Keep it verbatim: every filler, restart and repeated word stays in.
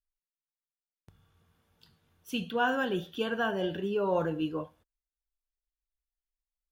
Situado a la izquierda del río Órbigo.